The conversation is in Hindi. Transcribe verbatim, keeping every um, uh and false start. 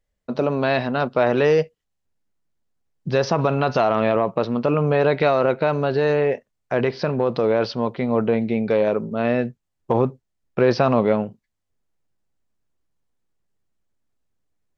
मतलब मैं है ना पहले जैसा बनना चाह रहा हूँ यार वापस। मतलब मेरा क्या हो रखा है, मुझे एडिक्शन बहुत हो गया यार, स्मोकिंग और ड्रिंकिंग का यार। मैं बहुत परेशान हो गया हूँ।